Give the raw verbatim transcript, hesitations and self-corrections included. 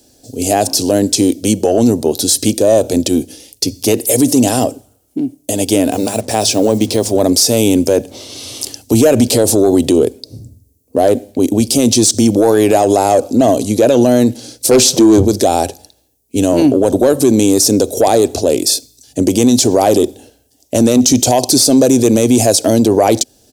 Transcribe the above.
We have to learn to be vulnerable, to speak up, and to, to get everything out. Hmm. And again, I'm not a pastor. I want to be careful what I'm saying, but we got to be careful where we do it, right? We we can't just be worried out loud. No, you got to learn first to do it with God. You know, hmm. what worked with me is in the quiet place and beginning to write it, and then to talk to somebody that maybe has earned the right